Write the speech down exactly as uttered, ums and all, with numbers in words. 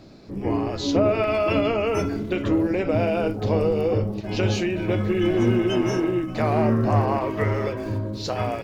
Moi seul, de tous les maîtres, je suis le plus capable. Ça